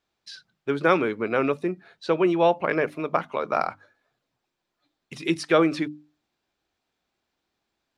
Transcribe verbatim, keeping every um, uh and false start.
There was no movement, no nothing. So when you are playing out from the back like that, it's it's going to